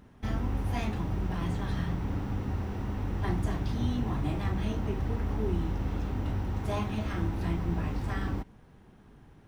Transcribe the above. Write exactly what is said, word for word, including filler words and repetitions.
แล้วแฟนของคุณบาสล่ะคะหลังจากที่หมอแนะนำให้ไปพูดคุยแจ้งให้ทางแฟนคุณบาสทราบ